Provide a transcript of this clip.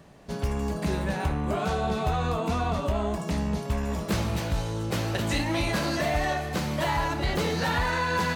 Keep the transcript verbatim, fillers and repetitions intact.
Could I grow? I didn't mean to live that many lives.